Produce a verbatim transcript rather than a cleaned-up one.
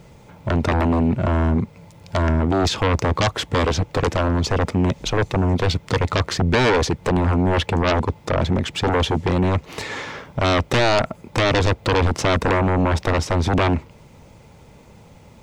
on tällainen ää, ää, viisi H T kaksi B-reseptori, tällainen serotoniinin reseptori kaksi B sitten, johon myöskin vaikuttaa esimerkiksi psilosybiini. Tämä, tämä reseptori säätelee muun muassa tällaisen sydän